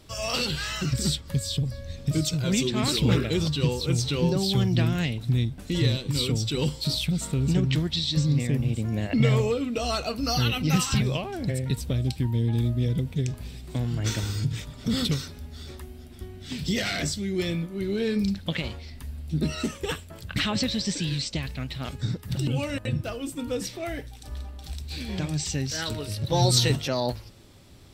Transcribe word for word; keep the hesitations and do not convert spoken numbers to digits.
it's, it's Joel. It's, it's Joel. absolutely Joel. It's Joel. It's Joel. It's Joel. No it's one Joel. died. Nate. Yeah, Nate, no, it's Joel. it's Joel. Just trust us. No, George is just marinating that. No, no, I'm not. I'm not. I'm yes, not. Yes, you are. It's, it's fine if you're marinating me. I don't care. Oh my god. Joel. Yes, we win. We win. Okay. How was I supposed to see you stacked on top? Warren, that was the best part. That was so stupid. That was bullshit, Joel.